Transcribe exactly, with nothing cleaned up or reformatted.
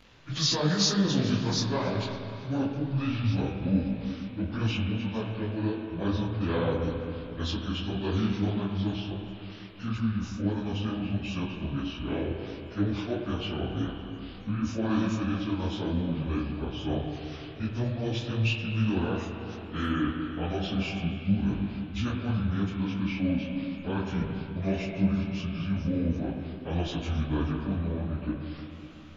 E que saísse resolvido na cidade. Agora, como legislador, eu penso muito na Câmara mais ampliada, essa questão da regionalização. Porque em Juiz de Fora nós temos um centro comercial, que é um shopping a céu aberto. Juiz de Fora é referência na saúde, na educação. Então nós temos que melhorar é, a nossa estrutura de acolhimento das pessoas para que o nosso turismo se desenvolva, a nossa atividade econômica.